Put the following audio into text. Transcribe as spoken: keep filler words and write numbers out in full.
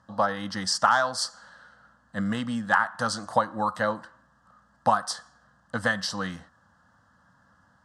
by A J Styles, and maybe that doesn't quite work out, but eventually